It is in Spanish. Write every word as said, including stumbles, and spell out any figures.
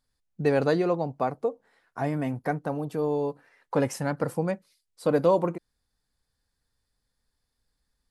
De verdad yo lo comparto. A mí me encanta mucho coleccionar perfumes, sobre todo porque